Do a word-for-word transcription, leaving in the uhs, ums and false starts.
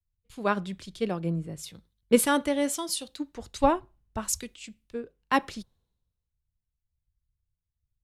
pouvoir dupliquer l'organisation. Mais c'est intéressant surtout pour toi parce que tu peux appliquer